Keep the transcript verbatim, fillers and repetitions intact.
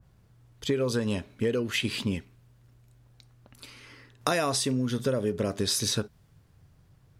Přirozeně, jedou všichni. A já si můžu teda vybrat, jestli se